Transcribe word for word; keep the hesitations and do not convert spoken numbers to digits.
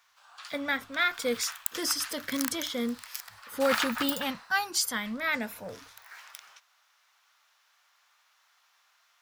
In mathematics, this is the condition for to be an Einstein manifold.